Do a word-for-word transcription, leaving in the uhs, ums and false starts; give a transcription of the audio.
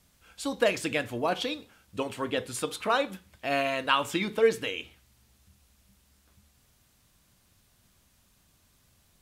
So thanks again for watching, don't forget to subscribe, and I'll see you Thursday.